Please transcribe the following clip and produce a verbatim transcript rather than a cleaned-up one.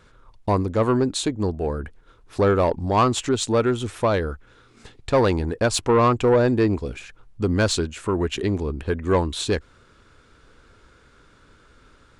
On the government signal board flared out monstrous letters of fire, telling in Esperanto and English the message for which England had grown sick.